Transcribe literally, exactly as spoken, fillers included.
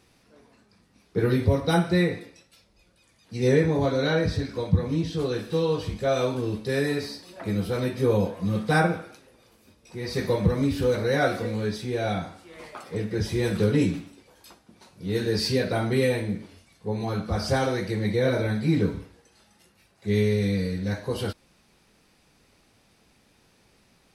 Pero lo importante y debemos valorar es el compromiso de todos y cada uno de ustedes que nos han hecho notar que ese compromiso es real, como decía el presidente O'Neill. Y él decía también, como al pasar de que me quedara tranquilo, que las cosas